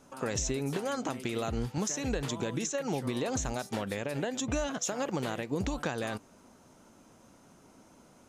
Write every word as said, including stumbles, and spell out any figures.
racing dengan tampilan, mesin dan juga desain mobil yang sangat modern dan juga sangat menarik untuk kalian.